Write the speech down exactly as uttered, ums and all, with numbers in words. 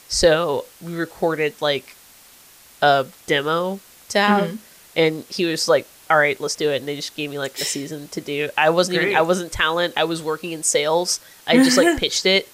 So we recorded like a demo to have, mm-hmm. and he was like, all right, let's do it. And they just gave me like a season to do. I wasn't Great. even, I wasn't talent. I was working in sales. I just like pitched it